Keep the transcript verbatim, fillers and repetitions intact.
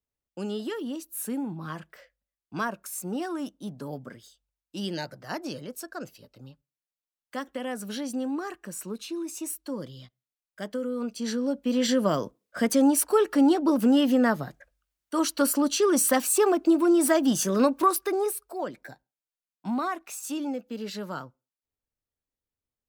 У нее есть сын Марк. Марк смелый и добрый, и иногда делится конфетами. Как-то раз в жизни Марка случилась история, которую он тяжело переживал, хотя нисколько не был в ней виноват. То, что случилось, совсем от него не зависело, ну просто нисколько. Марк сильно переживал.